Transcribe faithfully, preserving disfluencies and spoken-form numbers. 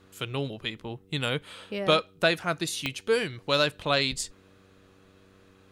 for normal people, you know. Yeah. But they've had this huge boom where they've played